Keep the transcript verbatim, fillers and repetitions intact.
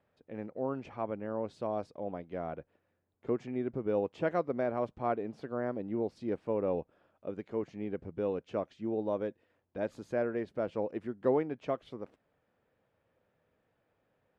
and an orange habanero sauce. Oh, my God. Coach Anita Pabil. Check out the Madhouse Pod Instagram, and you will see a photo of the Coach Anita Pabil at Chuck's. You will love it. That's the Saturday special. If you're going to Chuck's for the